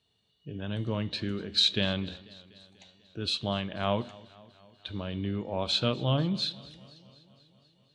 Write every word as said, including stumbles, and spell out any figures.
And then I'm going to extend this line out to my new offset lines.